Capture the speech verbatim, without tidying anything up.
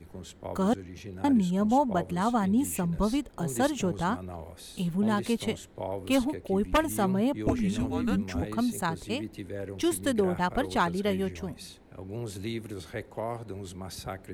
કર નિયમો બદલાવાની સંભવિત અસર જોતા એવું લાગે છે કે હું કોઈ પણ સમયે પૂર્ણ જોખમ સાથે ચુસ્ત દોરડા પર ચાલી રહ્યો છું.